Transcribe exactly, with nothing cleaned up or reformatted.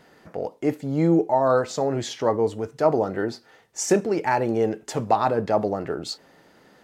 If you are someone who struggles with double unders, simply adding in Tabata double unders